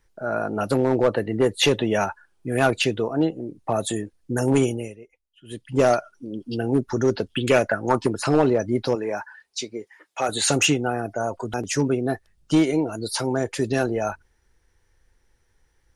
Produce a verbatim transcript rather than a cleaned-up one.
어 나중원고다 데 제도야 용약 제도 아니 봐주 능미네就是比较能不如的比较的我给상월이야 리토리아这个봐주 삼십 나야다 고단 준비는第一个是长mai推荐了